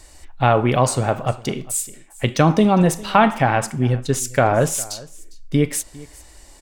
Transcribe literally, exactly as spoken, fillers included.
Uh, we also have updates. I don't think on this podcast we have discussed the ex-